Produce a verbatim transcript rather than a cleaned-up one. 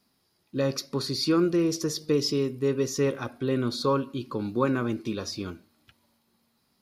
La exposición de esta especie debe ser a pleno sol y con buena ventilación.